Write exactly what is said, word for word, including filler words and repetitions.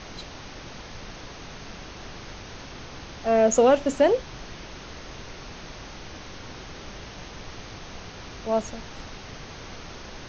آه صغير في السن. وسط.